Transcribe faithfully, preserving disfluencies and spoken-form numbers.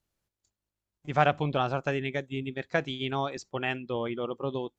di fare appunto una sorta di, nega- di, di mercatino esponendo i loro prodotti